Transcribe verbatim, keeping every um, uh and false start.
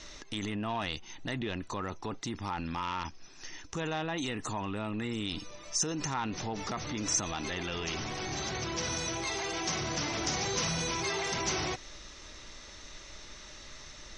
อิลลินอยส์ในเดือนกรกฎาคมที่ผ่านมาเพื่อรายละเอียดของเรื่องนี้เชิญท่านพบกับพิงสวรรค์ได้เลย